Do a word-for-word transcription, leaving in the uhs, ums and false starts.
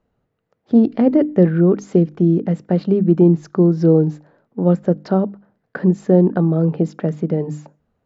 He added the road safety, especially within school zones, was the top concern among his residents.